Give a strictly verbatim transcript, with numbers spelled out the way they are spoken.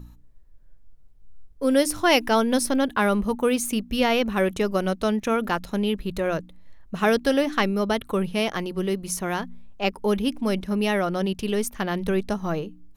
ঊনৈছ শ একাৱন্ন চনত আৰম্ভ কৰি চি পি আইয়ে ভাৰতীয় গণতন্ত্ৰৰ গাঁথনিৰ ভিতৰত ভাৰতলৈ সাম্যবাদ কঢ়িয়াই আনিবলৈ বিচৰা এক অধিক মধ্যমীয়া ৰণনীতিলৈ স্থানান্তৰিত হয়।